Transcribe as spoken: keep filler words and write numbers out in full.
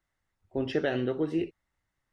concependo così